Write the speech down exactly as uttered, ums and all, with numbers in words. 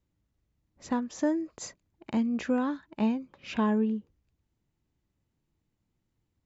Samson Andria and Charle